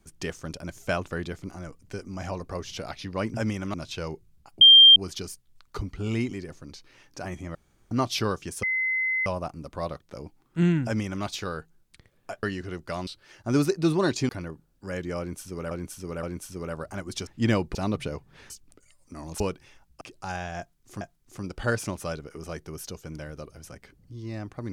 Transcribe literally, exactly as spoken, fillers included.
different, and it felt very different, and it, the, my whole approach to actually writing, I mean, I'm on that show, was just completely different to anything I've ever. I'm not sure if you saw that in the product, though. Mm. I mean, I'm not sure, or you could have gone, and there was there was one or two kind of radio audiences or whatever, audiences or whatever, audiences or whatever, and it was just, you know, stand-up show, normal. But uh, from from the personal side of it, it was like there was stuff in there that I was like, yeah, I'm probably